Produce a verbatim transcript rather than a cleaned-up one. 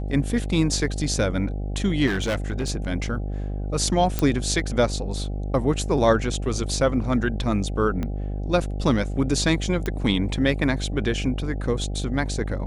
In fifteen sixty-seven, two years after this adventure, a small fleet of six vessels, of which the largest was of seven hundred tons burden, left Plymouth with the sanction of the Queen to make an expedition to the coasts of Mexico.